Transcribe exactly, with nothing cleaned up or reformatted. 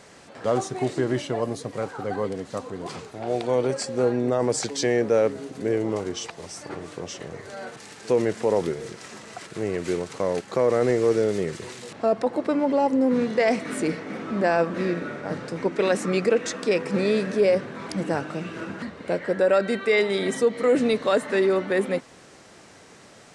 Da li se kupuje više u odnosu na prethodne godine, kako ide to? Mogu reći da nama se čini da ima više posla u prošle godine. To mi je porobio. Nije bilo kao, kao ranije godine, nije bilo. Pa kupujemo uglavnom deci. Da, eto, kupila sam igračke, knjige i tako. Tako da roditelji i supružnik ostaju bez nekih.